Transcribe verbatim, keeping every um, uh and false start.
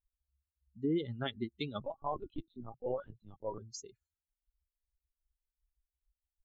Day and night they think about how to keep Singapore and Singaporeans safe.